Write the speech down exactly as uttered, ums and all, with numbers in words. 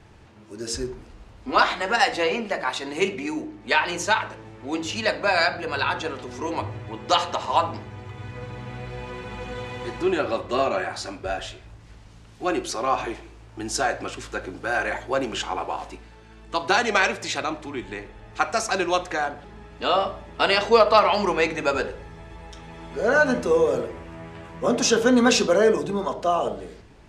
وده سيدني. ما احنا بقى جايين لك عشان نهيل بيو، يعني نساعدك ونشيلك بقى قبل ما العجله تفرمك وتضحضح عظمك. الدنيا غداره يا حسن باشا، واني بصراحه من ساعه ما شفتك امبارح واني مش على بعضي. طب ده انا ما عرفتش انام طول الليل حتى اسال الواد كامل. اه انا يا اخويا طاهر عمره ما يكذب ابدا. جراد انت هو يالا، هو انتوا شايفيني ماشي برايل هدومي مقطعه ولا ايه؟